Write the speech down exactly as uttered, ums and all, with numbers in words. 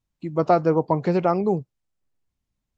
कि बता तेरे को पंखे से टांग दूं।